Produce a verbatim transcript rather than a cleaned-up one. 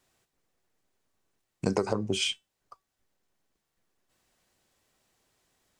انت تحبش.